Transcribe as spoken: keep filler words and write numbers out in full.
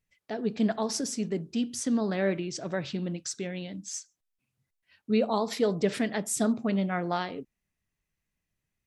that we can also see the deep similarities of our human experience. We all feel different at some point in our lives.